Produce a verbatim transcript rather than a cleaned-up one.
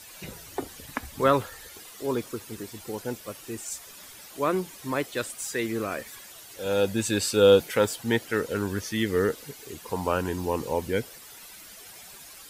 Well, all equipment is important, but this one might just save your life. Uh, this is a transmitter and receiver combined in one object.